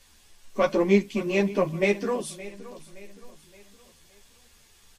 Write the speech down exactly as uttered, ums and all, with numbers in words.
cuatro mil quinientos metros